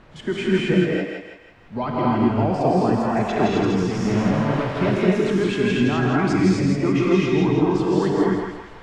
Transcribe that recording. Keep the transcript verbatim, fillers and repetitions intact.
Subscription shipped. Rocket Money also finds extra ways to cancel subscriptions and not using and negotiate rules for you.